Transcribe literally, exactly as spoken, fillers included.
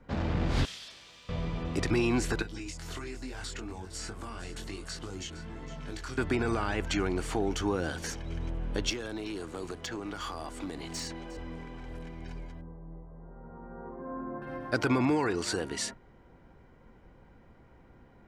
It means that at least three of the astronauts survived the explosion and could have been alive during the fall to Earth. A journey of over two and a half minutes. At the memorial service,